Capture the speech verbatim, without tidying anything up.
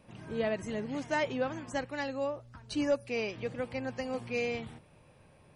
y a ver si les gusta. Y vamos a empezar con algo chido que yo creo que no tengo que